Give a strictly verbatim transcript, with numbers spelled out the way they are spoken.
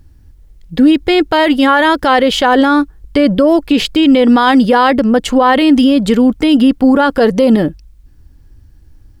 द्वीपें पर ञारां कार्यशालां ते दो किश्ती निर्माण यार्ड मछुआरें दियें जरूरतें गी पूरा करदे न।